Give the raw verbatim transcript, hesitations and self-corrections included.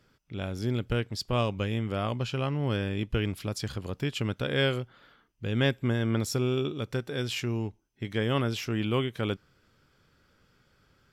להאזין לפרק מספר ארבעים וארבע שלנו, היפר-אינפלציה חברתית, שמתאר, באמת מנסה לתת איזשהו היגיון, איזשהו לוגיקה.